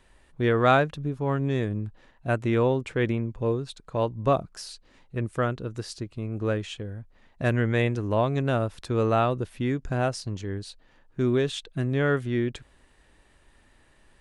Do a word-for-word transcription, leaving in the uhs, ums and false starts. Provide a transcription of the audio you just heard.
We arrived before noon at the old trading post called Buck's, in front of the Stickeen Glacier, and remained long enough to allow the few passengers who wished a nearer view to